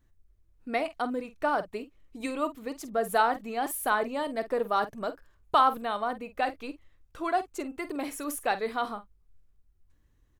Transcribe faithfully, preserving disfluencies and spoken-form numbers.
ਮੈਂ ਅਮਰੀਕਾ ਅਤੇ ਯੂਰਪ ਵਿੱਚ ਬਾਜ਼ਾਰ ਦੀਆਂ ਸਾਰੀਆਂ ਨਕਰਵਾਤਮਕ ਭਾਵਨਾਵਾਂ ਦੇ ਕਰਕੇ ਥੋੜ੍ਹਾ ਚਿੰਤਤ ਮਹਿਸੂਸ ਕਰ ਰਿਹਾ ਹਾਂ।